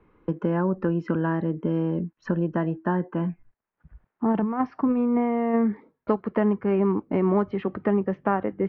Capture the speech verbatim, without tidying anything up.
de autoizolare, de solidaritate? A rămas cu mine o puternică emoție și o puternică stare de